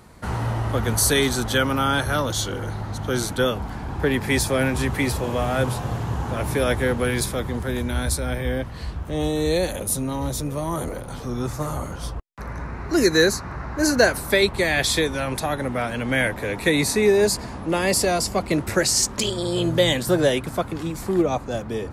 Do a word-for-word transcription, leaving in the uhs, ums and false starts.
Fucking Sage the Gemini, hella shit. This place is dope. Pretty peaceful energy, peaceful vibes. I feel like everybody's fucking pretty nice out here. And yeah, it's a nice environment. Look at the flowers. Look at this. This is that fake ass shit that I'm talking about in America. Okay, you see this? Nice ass fucking pristine bench. Look at that. You can fucking eat food off that bit.